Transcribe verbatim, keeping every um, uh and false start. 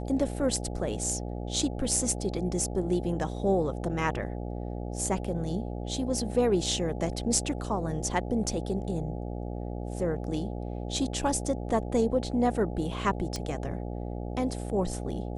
In the first place, she'd persisted in disbelieving the whole of the matter. Secondly, she was very sure that Mister Collins had been taken in. Thirdly, she trusted that they would never be happy together. And fourthly,